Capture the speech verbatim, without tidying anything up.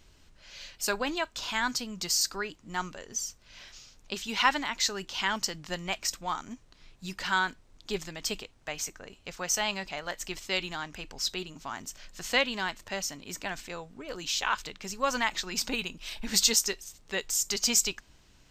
So when you're counting discrete numbers, if you haven't actually counted the next one, you can't give them a ticket, basically. If we're saying, okay, let's give thirty-nine people speeding fines, the thirty-ninth person is going to feel really shafted because he wasn't actually speeding. It was just that statistically